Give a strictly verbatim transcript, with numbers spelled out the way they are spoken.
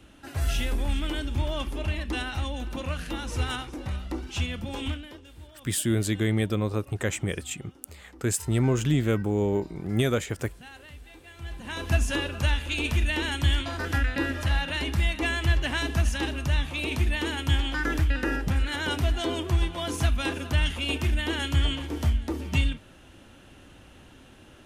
Wpisując jego imię do notatnika śmierci. To jest niemożliwe, bo nie da się w taki...